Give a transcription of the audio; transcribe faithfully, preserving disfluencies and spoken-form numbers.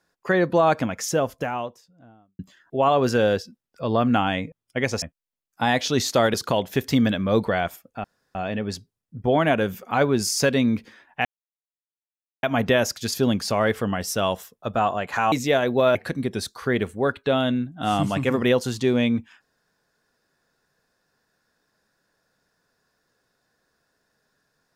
creative block and like self-doubt. Um, while I was a alumni, I guess I, I actually started, it's called fifteen minute MoGraph. Uh, uh, and it was born out of, I was sitting at, at my desk, just feeling sorry for myself about like how easy I was. I couldn't get this creative work done um, like everybody else was doing.